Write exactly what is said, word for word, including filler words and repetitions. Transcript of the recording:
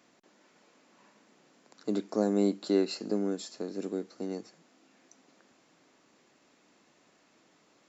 реклама ikea все думают что я с другой планеты